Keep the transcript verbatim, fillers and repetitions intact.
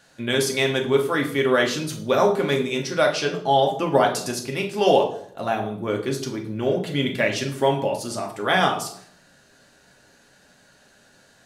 Nursing and Midwifery Federation's welcoming the introduction of the Right to Disconnect law, allowing workers to ignore communication from bosses after hours.